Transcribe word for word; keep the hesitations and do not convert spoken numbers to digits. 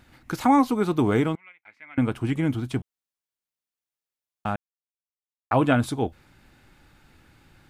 그 상황 속에서도 왜 이런 혼란이 발생하는가, 조직위는 도대체 나오지 않을 수가 없고,